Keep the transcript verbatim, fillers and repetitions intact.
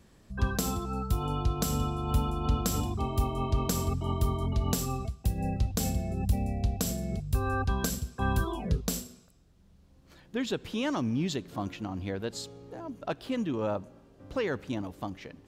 There's a piano music function on here that's uh, akin to a player piano function.